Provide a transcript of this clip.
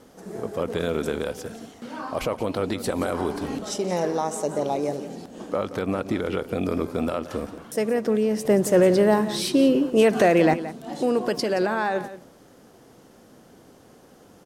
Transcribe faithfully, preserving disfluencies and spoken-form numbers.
partenerul de viață. Așa contradicția mai avut. Cine lasă de la el? Alternative, așa când unul, când altul. Secretul este înțelegerea și iertările. Unul pe celălalt.